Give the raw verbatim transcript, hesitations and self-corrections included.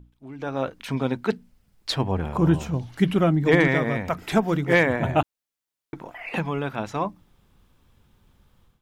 울다가 중간에 끝 쳐버려요. 그렇죠. 귀뚜라미가 네. 울다가 딱 튀어버리고. 네. 몰래 몰래 가서